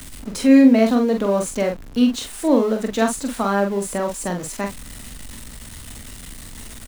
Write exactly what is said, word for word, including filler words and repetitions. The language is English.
The two met on the doorstep, each full of a justifiable self-satisfaction.